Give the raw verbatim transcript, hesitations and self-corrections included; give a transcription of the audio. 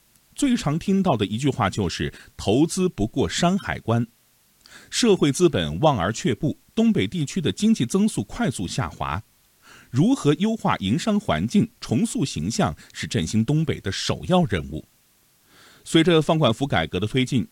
最常听到的一句话就是投资不过山海关。社会资本望而却步，东北地区的经济增速快速下滑。如何优化营商环境、重塑形象，是振兴东北的首要任务。随着房管服改革的推进，